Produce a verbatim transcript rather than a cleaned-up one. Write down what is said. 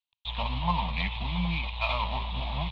the moon. If we, uh, we, we